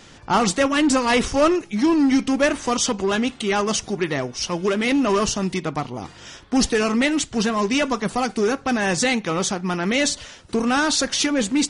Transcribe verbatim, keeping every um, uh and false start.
als deu anys de l'iPhone i un youtuber força polèmic que ja el descobrireu, segurament no heu sentit a parlar. Posteriorment ens posem al dia pel que fa a l'actualitat penedesenca, una setmana més, tornar a la secció més mística